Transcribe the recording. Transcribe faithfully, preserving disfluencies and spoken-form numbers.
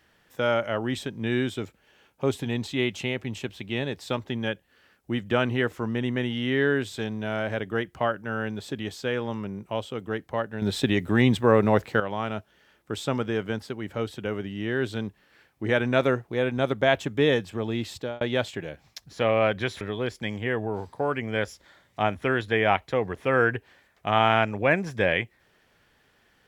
Uh, our recent news of hosting N C double A championships again. It's something that we've done here for many, many years, and uh, had a great partner in the city of Salem and also a great partner in the city of Greensboro, North Carolina, for some of the events that we've hosted over the years. And we had another we had another batch of bids released uh, yesterday. So uh, just for listening here, we're recording this on Thursday, October third. On Wednesday,